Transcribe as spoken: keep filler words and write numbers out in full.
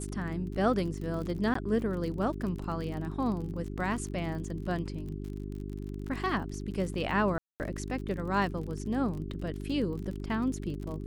time, Beldingsville did not literally welcome Pollyanna home with brass bands and bunting. Perhaps because the hour of her expected arrival was known to but few of the townspeople.